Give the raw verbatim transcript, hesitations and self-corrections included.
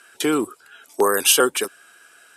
too were in search of